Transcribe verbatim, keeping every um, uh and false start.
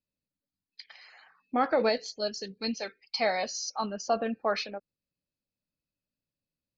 Markowitz lives in Windsor Terrace on the southern portion of